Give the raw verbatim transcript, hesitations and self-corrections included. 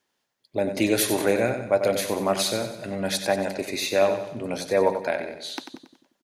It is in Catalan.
L'antiga sorrera va transformar-se en un estany artificial d'unes deu hectàrees.